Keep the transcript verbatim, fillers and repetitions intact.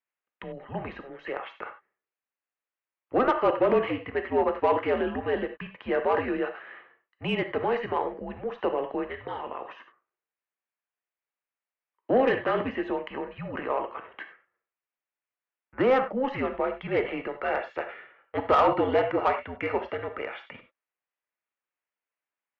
tuu lumisuvun seasta. Voimakkaat valonheittimet luovat valkealle lumelle pitkiä varjoja, niin että maisema on kuin mustavalkoinen maalaus. Vuoden talvisesonki on juuri alkanut. V M kuusi on vain kivenheiton päässä, mutta auton lämpö haihtuu kehosta nopeasti.